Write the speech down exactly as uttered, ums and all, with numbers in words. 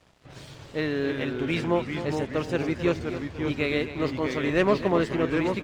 el, el turismo, el sector servicios y que nos consolidemos como destino turístico.